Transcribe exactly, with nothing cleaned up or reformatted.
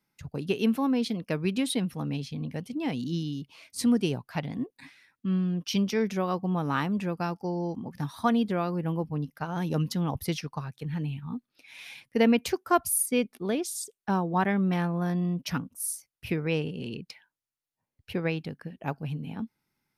좋고 이게 inflammation 그러니까 reduce inflammation이거든요. 이 스무디의 역할은. 음 진저 들어가고 뭐 라임 들어가고 뭐 그다음 허니 들어가고 이런 거 보니까 염증을 없애줄 것 같긴 하네요. 그다음에 two cup seedless 어 watermelon chunks pureed pureed라고 했네요.